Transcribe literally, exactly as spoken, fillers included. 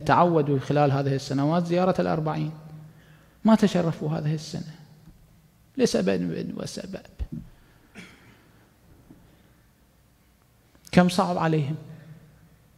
تعودوا خلال هذه السنوات زيارة الأربعين، ما تشرفوا هذه السنة لسبب وسبب. كم صعب عليهم.